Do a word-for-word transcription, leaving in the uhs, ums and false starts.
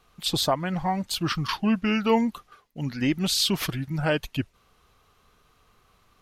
Zusammenhang zwischen Schulbildung und Lebenszufriedenheit gibt.